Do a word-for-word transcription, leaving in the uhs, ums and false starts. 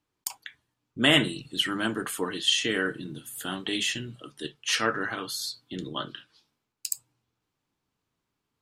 Manny is remembered for his share in the foundation of the Charterhouse in London.